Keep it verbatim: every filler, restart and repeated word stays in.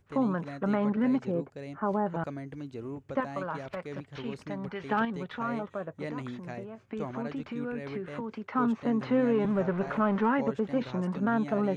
Performance remained limited. However, several aspects of chieftain design were trialed by the production V F B forty-two oh two forty ton Centurion with a reclined driver position and mantle